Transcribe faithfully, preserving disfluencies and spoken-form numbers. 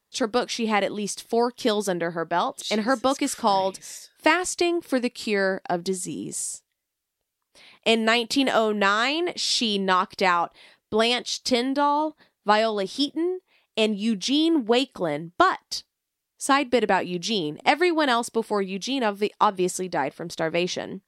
her book, she had at least four kills under her belt, Jesus and her book is Christ. called Fasting for the Cure of Disease. In nineteen oh nine, she knocked out Blanche Tyndall, Viola Heaton, and Eugene Wakelin. But, side bit about Eugene, everyone else before Eugene obviously died from starvation.